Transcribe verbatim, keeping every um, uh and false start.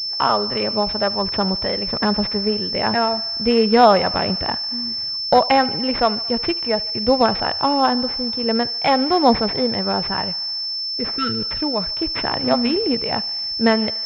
aldrig vara så där våldsam mot dig liksom, även fast du vill det. Ja. Det gör jag bara inte. Mm. Och en, liksom, jag tycker att då var jag så här, ja ah, ändå fin kille, men ändå någonstans i mig var jag så här, det är fan tråkigt så här. Jag vill ju det. Men